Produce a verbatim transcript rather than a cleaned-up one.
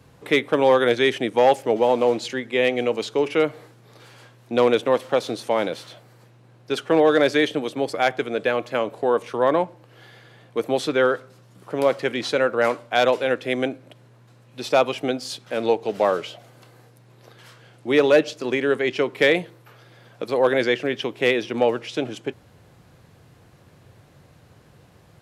Okay, criminal organization evolved from a well-known street gang in Nova Scotia, known as North Preston's Finest. This criminal organization was most active in the downtown core of Toronto, with most of their criminal activity centered around adult entertainment establishments and local bars. We allege the leader of H O K, of the organization H O K, is Jamal Richardson, who's